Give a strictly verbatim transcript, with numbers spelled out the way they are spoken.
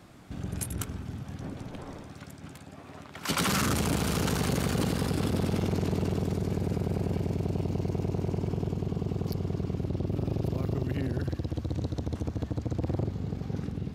Walk over here.